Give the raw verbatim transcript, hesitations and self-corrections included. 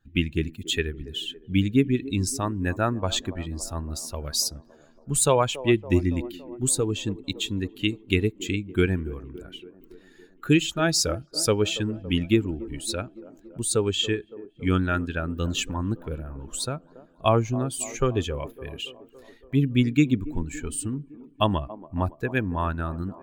bilgelik içerebilir. Bilge bir insan neden başka bir insanla savaşsın? Bu savaş bir delilik, bu savaşın içindeki gerekçeyi göremiyorum der. Krishna ise savaşın bilge ruhuysa, bu savaşı yönlendiren, danışmanlık veren ruhsa, Arjuna şöyle cevap verir. Bir bilge gibi konuşuyorsun ama madde ve mananın